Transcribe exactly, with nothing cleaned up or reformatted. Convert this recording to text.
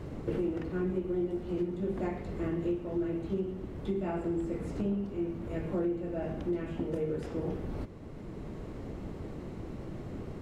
Between the time the agreement came into effect and April nineteenth, two thousand sixteen, in, according to the National Labor School.